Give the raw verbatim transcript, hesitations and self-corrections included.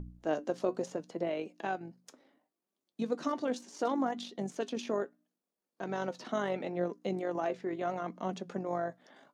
the, the focus of today. Um, you've accomplished so much in such a short amount of time in your in your life. You're a young entrepreneur.